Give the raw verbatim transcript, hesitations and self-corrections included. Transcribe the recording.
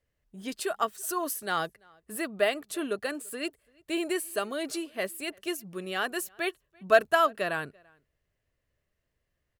یہ چھ افسوسناک ز بنٛک چھ لوٗکن سۭتۍ تہنٛدس سمٲجی حیثیت کس بنیادس پیٹھ برتاؤ کران۔